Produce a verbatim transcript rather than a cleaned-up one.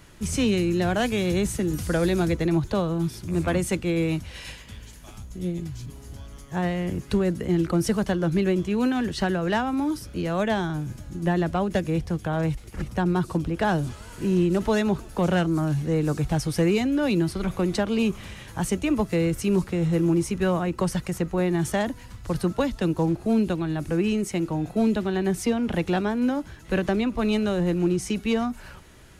Y sí, la verdad que es el problema que tenemos todos. Me parece que eh, eh, estuve en el Consejo hasta el dos mil veintiuno, ya lo hablábamos, y ahora da la pauta que esto cada vez está más complicado. Y no podemos corrernos de lo que está sucediendo, y nosotros con Charlie hace tiempo que decimos que desde el municipio hay cosas que se pueden hacer, por supuesto, en conjunto con la provincia, en conjunto con la nación, reclamando, pero también poniendo desde el municipio